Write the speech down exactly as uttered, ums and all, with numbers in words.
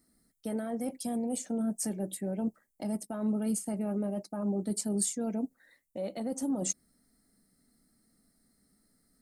Genelde hep kendime şunu hatırlatıyorum. Evet ben burayı seviyorum, evet ben burada çalışıyorum. E, evet ama